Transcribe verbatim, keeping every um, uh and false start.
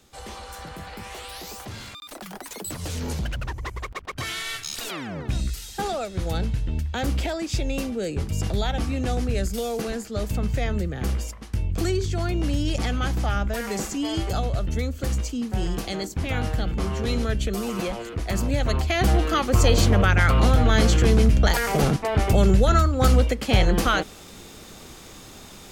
Hello, everyone. I'm Kelly Shaneen Williams. A lot of you know me as Laura Winslow from Family Matters. Please join me and my father, the C E O of Dreamflix T V and its parent company, Dream Merchant Media, as we have a casual conversation about our online streaming platform on One on One with the Canon podcast.